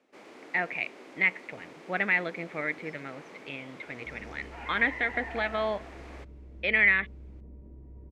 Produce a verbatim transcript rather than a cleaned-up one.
Okay, next one. What am I looking forward to the most in twenty twenty-one? On a surface level, international